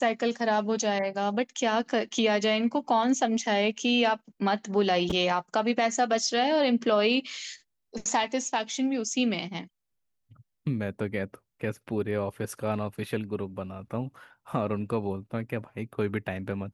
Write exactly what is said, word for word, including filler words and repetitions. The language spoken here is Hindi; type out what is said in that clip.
साइकिल खराब हो जाएगा। बट क्या क- किया जाए, इनको कौन समझाए कि आप मत बुलाइए, आपका भी पैसा बच रहा है और एम्प्लॉय सेटिस्फैक्शन भी उसी में है। मैं तो कहता हूँ कैसे पूरे ऑफिस का अनऑफिशियल ग्रुप बनाता हूँ और उनको बोलता हूँ कि भाई कोई भी टाइम पे मत